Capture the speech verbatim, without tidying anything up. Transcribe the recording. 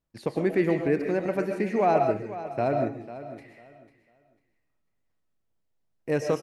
Ele só come feijão preto quando é pra fazer feijoada, sabe? É só